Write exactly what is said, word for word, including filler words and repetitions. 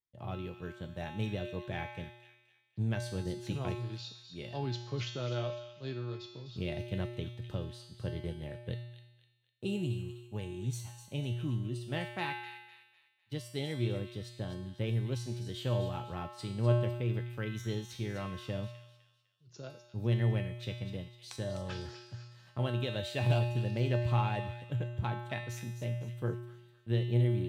audio version of that. Maybe I'll go back and mess with it and see if I can yeah. always push that out later, I suppose. Yeah, I can update the post and put it in there. But anyways, anywho's, matter of fact, just the interview I just done, they had listened to the show a lot, Rob. So you know what their favorite phrase is here on the show? What's that? Winner, winner, chicken dinner. So I want to give a shout out to the Metapod podcast and thank them for the interview.